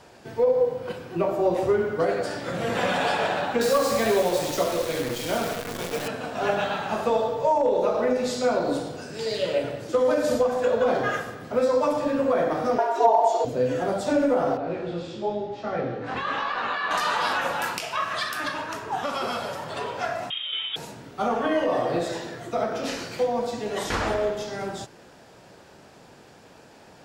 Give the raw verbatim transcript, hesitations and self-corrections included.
Well, not fall through, great. Because the last thing anyone wants is chocolate fingers, you know? And I thought, oh, that really smells. Yeah. So I went to waft it away. And as I wafted it away, my hand caught something, and I turned around, and it was a small child. And I realised that I just farted in a small child's